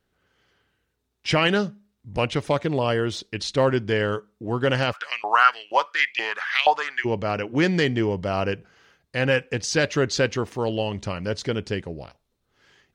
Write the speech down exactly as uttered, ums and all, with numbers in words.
China, bunch of fucking liars. It started there. We're going to have to unravel what they did, how they knew about it, when they knew about it, and et, et cetera, et cetera, for a long time. That's going to take a while.